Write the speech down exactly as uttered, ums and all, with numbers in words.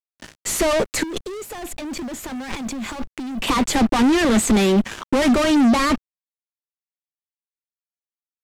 So to ease us into the summer and to help you catch up on your listening, we're going back